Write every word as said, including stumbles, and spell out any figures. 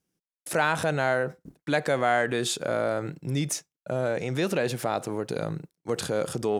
vragen naar plekken waar dus uh, niet uh, in wildreservaten wordt, um, wordt ge- gedolven.